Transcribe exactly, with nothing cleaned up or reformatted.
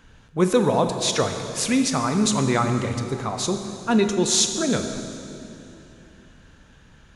With the rod, strike three times on the iron gate of the castle, and it will spring open.